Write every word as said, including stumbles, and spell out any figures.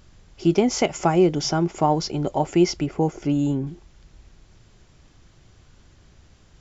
he then set fire to some files in the office before fleeing